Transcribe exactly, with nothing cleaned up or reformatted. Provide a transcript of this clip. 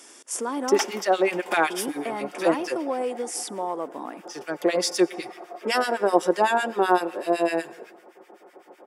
Slide off. Het is niet alleen de paardvoering en drive away the smaller boy. Het is maar een klein stukje. Jaren wel gedaan, maar uh,